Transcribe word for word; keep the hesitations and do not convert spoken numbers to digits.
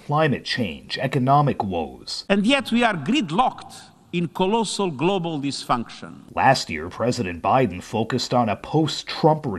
climate change, economic woes. And yet we are gridlocked in colossal global dysfunction. Last year, President Biden focused on a post-Trump